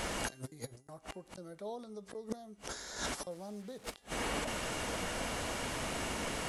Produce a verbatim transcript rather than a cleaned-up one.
And we have not put them at all in the program for one bit.